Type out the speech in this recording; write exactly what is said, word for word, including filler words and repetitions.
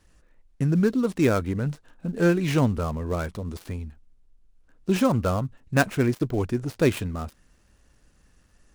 In the middle of the argument, an early gendarme arrived on the scene. The gendarme naturally supported the station master.